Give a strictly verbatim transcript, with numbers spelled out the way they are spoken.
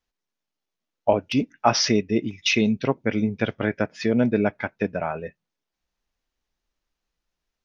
Oggi ha sede il Centro per l'interpretazione della cattedrale.